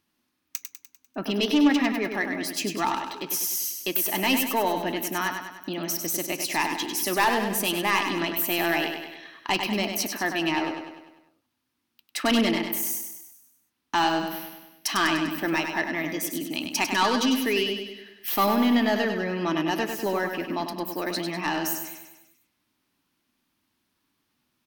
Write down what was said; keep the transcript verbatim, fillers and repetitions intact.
Okay, making more time for your partner is too broad. It's it's a nice goal, but it's not, you know, a specific strategy. So rather than saying that, you might say, all right, I commit to carving out twenty minutes of time for my partner this evening. Technology-free, phone in another room, on another floor if you have multiple floors in your house.